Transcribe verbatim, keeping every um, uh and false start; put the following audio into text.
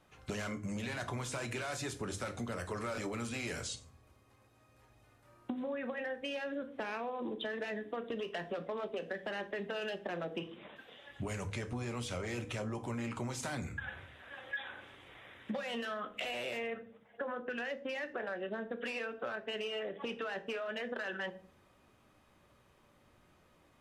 Doña Milena, ¿cómo está? Y gracias por estar con Caracol Radio. Buenos días. Muy buenos días, Gustavo. Muchas gracias por tu invitación. Como siempre, estar atento de nuestra noticia. Bueno, ¿qué pudieron saber? ¿Qué habló con él? ¿Cómo están? Bueno, eh, como tú lo decías, bueno, ellos han sufrido toda serie de situaciones realmente